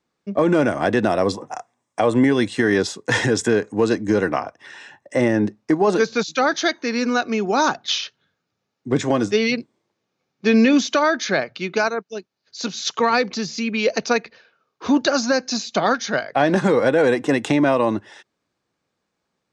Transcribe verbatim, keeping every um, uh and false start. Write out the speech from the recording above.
Oh, no, no, I did not. I was I was merely curious as to was it good or not. And it wasn't. Because the Star Trek they didn't let me watch. Which one is they didn't the new Star Trek? You gotta like subscribe to C B S. It's like, who does that to Star Trek? I know, I know. And it, and it came out on